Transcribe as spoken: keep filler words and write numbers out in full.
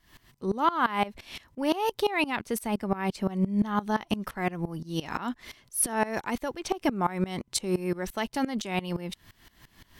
live, we're gearing up to say goodbye to another incredible year. So I thought we'd take a moment to reflect on the journey we've